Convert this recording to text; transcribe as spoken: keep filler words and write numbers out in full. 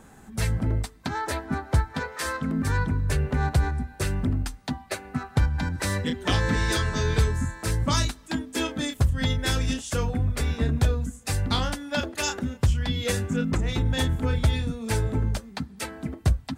You caught me on the loose, fighting to be free. Now you show me a noose on the cotton tree. Entertainment for you.